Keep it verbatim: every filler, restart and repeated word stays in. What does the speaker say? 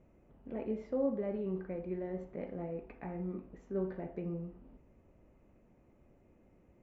Like it's so bloody incredulous that like I'm slow clapping.